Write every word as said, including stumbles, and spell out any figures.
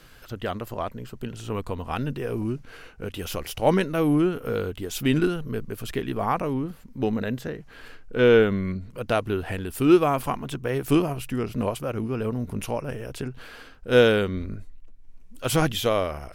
altså de andre forretningsforbindelser, som er kommet rendende derude. De har solgt stråmænd derude, de har svindlet med, med forskellige varer derude, må man antage. Øhm, og der er blevet handlet fødevarer frem og tilbage. Fødevarestyrelsen har også været derude og lavet nogle kontroller af og til. Øhm, og så har de så